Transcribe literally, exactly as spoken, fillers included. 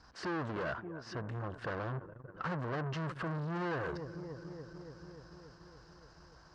"Sylvia," said the old fellow, "I've loved you for years."